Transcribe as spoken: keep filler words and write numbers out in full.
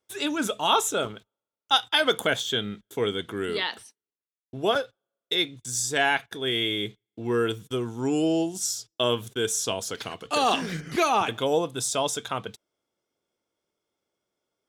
It was awesome. I have a question for the group. Yes. What exactly were the rules of this salsa competition? Oh, God. The goal of the salsa competition.